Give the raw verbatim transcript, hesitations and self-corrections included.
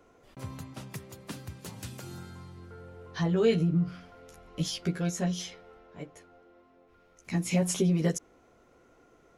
Hallo ihr Lieben, ich begrüße euch heute ganz herzlich wieder